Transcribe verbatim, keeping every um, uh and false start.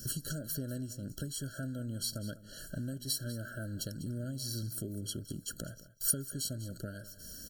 If you can't feel anything, place your hand on your stomach and notice how your hand gently rises and falls with each breath. Focus on your breath.